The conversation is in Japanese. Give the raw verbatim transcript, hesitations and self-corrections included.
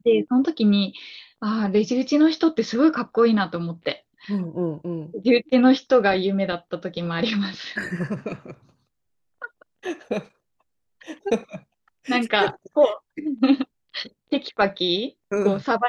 で、その時に、ああ、レジ打ちの人ってすごいかっこいいなと思って。うんうんうん。レジ打ちの人が夢だった時もあります。なんか、こう、テキパキ、こう、うん。さば